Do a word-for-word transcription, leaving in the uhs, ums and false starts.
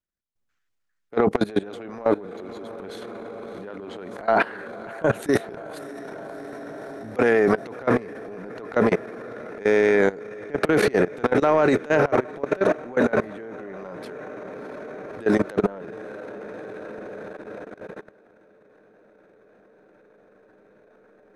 Pero pues yo ya soy mago, entonces pues ya lo soy. Ah, sí. Breve, me toca a mí, me toca a mí. Eh, ¿qué prefiere? ¿Tener la varita de Harry Potter o el anillo de Green Lantern? Del internado.